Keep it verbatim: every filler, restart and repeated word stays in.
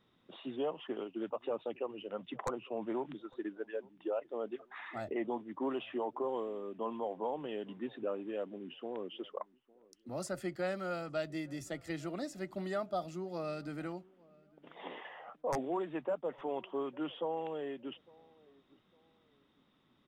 six heures, parce que je devais partir à cinq heures, mais j'avais un petit problème sur mon vélo, mais ça c'est les aléas du direct, on va dire. Ouais. Et donc du coup, là je suis encore euh, dans le Morvan, mais l'idée c'est d'arriver à Montluçon euh, ce soir. Bon, ça fait quand même euh, bah, des, des sacrées journées. Ça fait combien par jour euh, de vélo ? En gros, les étapes, elles font entre deux cents et deux cents.